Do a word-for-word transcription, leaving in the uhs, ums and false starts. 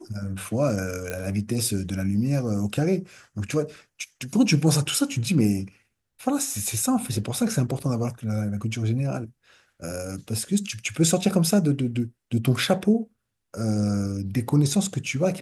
euh, fois euh, la, la vitesse de la lumière euh, au carré. Donc, tu vois, tu- tu- quand tu penses à tout ça, tu te dis, mais voilà, c'est c'est ça, en fait. C'est pour ça que c'est important d'avoir la, la culture générale. Euh, parce que tu, tu peux sortir comme ça de, de, de, de ton chapeau euh, des connaissances que tu as